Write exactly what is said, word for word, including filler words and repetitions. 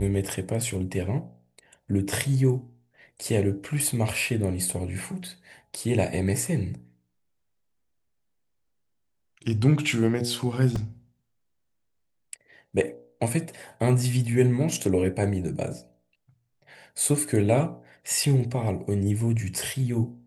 ne mettrai pas sur le terrain le trio qui a le plus marché dans l'histoire du foot, qui est la M S N. Et donc, tu veux mettre Suarez. Ben, en fait, individuellement, je te l'aurais pas mis de base. Sauf que là, si on parle au niveau du trio